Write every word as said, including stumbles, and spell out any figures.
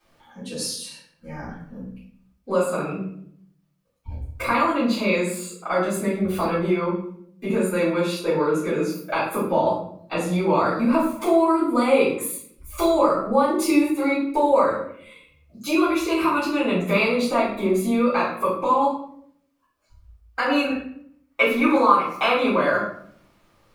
I just yeah, like Kyle and Chase are just making fun of you because they wish they were as good as at football as you are. You have four legs. Four. One, two, three, four. Do you understand how much of an advantage that gives you at football? I mean, if you belong anywhere,